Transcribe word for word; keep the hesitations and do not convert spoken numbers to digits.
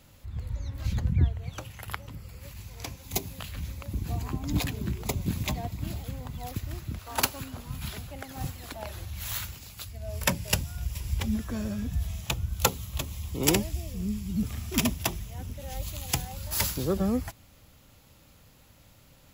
Is dat nou?